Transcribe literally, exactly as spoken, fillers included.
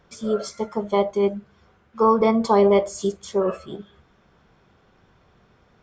receives the coveted Golden Toilet Seat trophy.